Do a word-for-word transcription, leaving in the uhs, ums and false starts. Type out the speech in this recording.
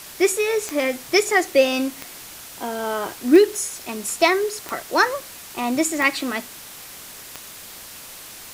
This is this has been uh, Roots and Stems Part one, and this is actually my